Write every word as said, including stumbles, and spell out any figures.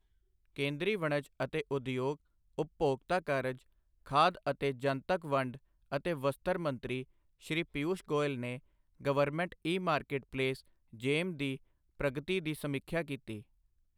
ਕੇਂਦਰੀ ਵਣਜ ਅਤੇ ਉਦਯੋਗ, ਉਪਭੋਗਤਾ ਕਾਰਜ, ਖਾਦ ਅਤੇ ਜਨਤਕ ਵੰਡ ਅਤੇ ਵਸਤਰ ਮੰਤਰੀ ਸ਼੍ਰੀ ਪੀਯੂਸ਼ ਗੋਇਲ ਨੇ ਗਵਰਨਮੈਂਟ ਈ ਮਾਰਕਟਪਲੇਸ ਜੇਮ ਦੀ ਪ੍ਰਗਤੀ ਦੀ ਸਮੀਖਿਆ ਕੀਤੀ